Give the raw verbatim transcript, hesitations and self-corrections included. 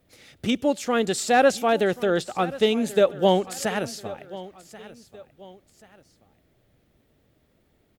People trying to satisfy their thirst on things that won't satisfy.